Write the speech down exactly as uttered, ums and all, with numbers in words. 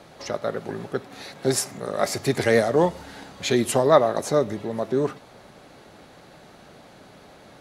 ჩატარებული, მოკლედ ეს ასეთი დღეა, რომ შეიცვალა რაღაცა დიპლომატიურ